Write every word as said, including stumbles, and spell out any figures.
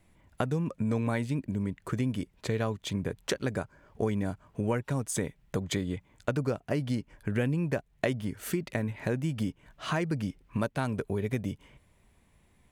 ꯑꯗꯨꯝ ꯅꯣꯡꯃꯥꯏꯖꯤꯡ ꯅꯨꯃꯤꯠ ꯈꯨꯗꯤꯡꯒꯤ ꯆꯩꯔꯥꯎ ꯆꯤꯡꯗ ꯆꯠꯂꯒ ꯑꯣꯏꯅ ꯋꯔꯛ ꯑꯥꯎꯠꯁꯦ ꯇꯧꯖꯩꯌꯦ ꯑꯗꯨꯒ ꯑꯩꯒꯤ ꯔꯟꯅꯤꯡꯗ ꯑꯩꯒꯤ ꯐꯤꯠ ꯑꯦꯟ ꯍꯦꯜꯗꯤꯒꯤ ꯍꯥꯏꯕꯒꯤ ꯃꯇꯥꯡꯗ ꯑꯣꯏꯔꯒꯗꯤ